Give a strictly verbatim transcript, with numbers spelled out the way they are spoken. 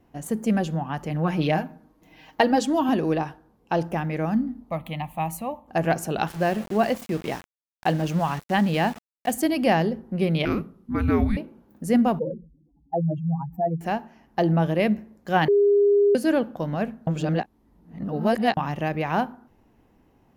ست مجموعات، وهي المجموعة الأولى الكاميرون، بوركينا فاسو، الرأس الأخضر، وإثيوبيا. المجموعة الثانية السنغال، غينيا، ملاوي، زيمبابوي. المجموعة الثالثة المغرب، غانا، جزر القمر، المجموعة الرابعة